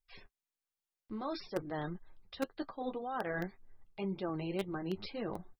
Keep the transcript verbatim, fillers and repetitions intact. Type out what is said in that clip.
Most of them took the cold water and donated money too.